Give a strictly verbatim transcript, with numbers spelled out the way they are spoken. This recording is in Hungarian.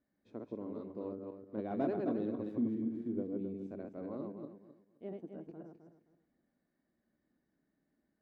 És akkor onnantól megáll. Bár nem ennek a fű, fűben mi szerepe van. Érthetetlen.